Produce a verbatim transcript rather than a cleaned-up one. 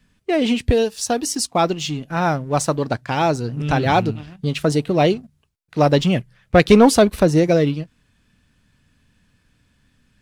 E aí a gente, sabe esses quadros de, ah, o assador da casa, entalhado, uhum. e a gente fazia aquilo lá e aquilo lá dá dinheiro. Pra quem não sabe o que fazer, galerinha,